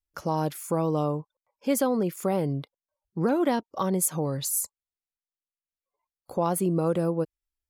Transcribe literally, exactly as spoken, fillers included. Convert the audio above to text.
Claude Frollo, his only friend, rode up on his horse. Quasimodo